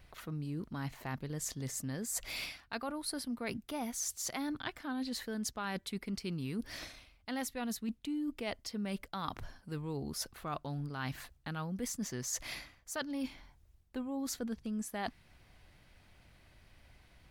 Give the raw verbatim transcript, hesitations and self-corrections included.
from you, my fabulous listeners. I got also some great guests, and I kind of just feel inspired to continue. And let's be honest, we do get to make up the rules for our own life and our own businesses. Certainly, the rules for the things that